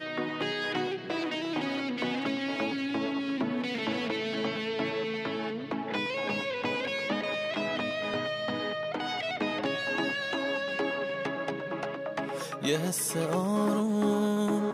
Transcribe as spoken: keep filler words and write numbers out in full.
یه حس آروم